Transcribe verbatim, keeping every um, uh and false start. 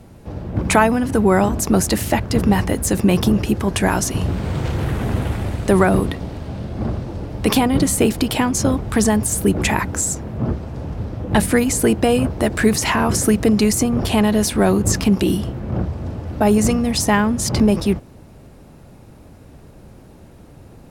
Try one of the world's most effective methods of making people drowsy. The Rode. The Canada Safety Council presents Sleep Tracks, a free sleep aid that proves how sleep-inducing Canada's roads can be by using their sounds to make you